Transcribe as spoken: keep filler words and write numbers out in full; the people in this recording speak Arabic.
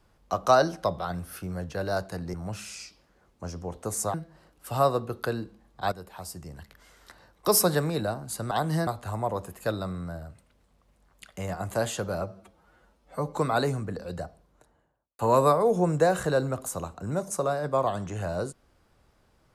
أقل طبعا في مجالات اللي مش مجبور تصح، فهذا بقل عدد حاسدينك. قصة جميلة سمع عنها سمعتها مرة تتكلم عن ثلاث شباب حكم عليهم بالإعدام، فوضعوهم داخل المقصلة. المقصلة عبارة عن جهاز